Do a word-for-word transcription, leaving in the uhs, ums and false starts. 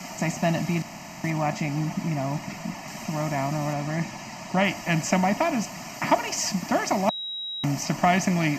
I spend at B watching, you know, Throwdown or whatever. Right, and so my thought is, how many, there's a lot of surprisingly